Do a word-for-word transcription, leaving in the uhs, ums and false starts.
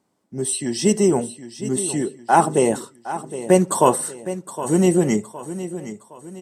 Monsieur Gédéon, Monsieur Harbert, Pencroff, venez, venez, venez, venez.